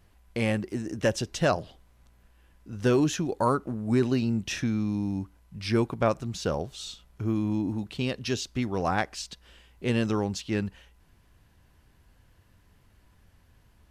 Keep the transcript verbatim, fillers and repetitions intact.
And that's a tell. Those who aren't willing to joke about themselves, who who can't just be relaxed and in their own skin,